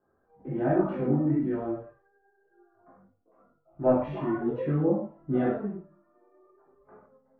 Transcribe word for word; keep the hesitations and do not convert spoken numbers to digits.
Я ничего не делаю. Вообще ничего нет.